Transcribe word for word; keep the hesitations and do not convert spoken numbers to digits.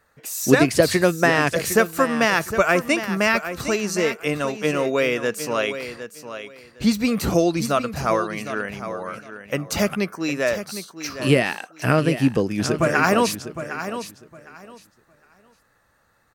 Except, with the exception of Mac. Except for Mac, but I think Mac plays it in a in a way that's like he's being told he's not a Power Ranger anymore, and technically that's true. Yeah, I don't think he believes it. But I don't. But I don't.